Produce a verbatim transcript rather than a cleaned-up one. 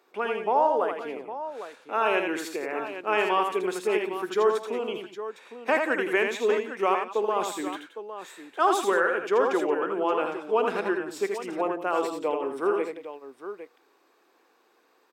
playing ball like him. I understand. I am often mistaken for George Clooney. Heckert eventually dropped the lawsuit. Elsewhere, a Georgia woman won a one hundred sixty-one thousand dollars verdict.